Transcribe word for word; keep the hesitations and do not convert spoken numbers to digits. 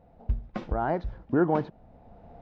right? We're going to